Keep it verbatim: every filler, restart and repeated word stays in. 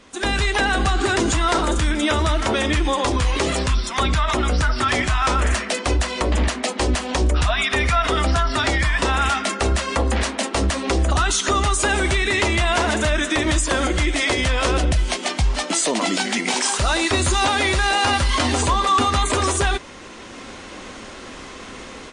Bakınca dünyalar benim olur. Susma gönlüm sen söyle. Haydi gönlüm sen söyle. Aşkımı sevgiliye, derdimi sevgiliye. Sona bir mix. Haydi söyle.